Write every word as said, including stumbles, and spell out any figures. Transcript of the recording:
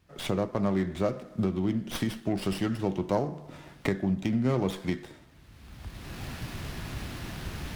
serà penalitzat deduint sis pulsacions del total que continga l'escrit.